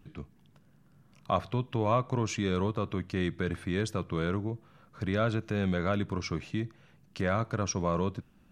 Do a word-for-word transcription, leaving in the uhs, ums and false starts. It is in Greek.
Αυτό το άκρος ιερότατο και υπερφιέστατο έργο χρειάζεται μεγάλη προσοχή και άκρα σοβαρότητα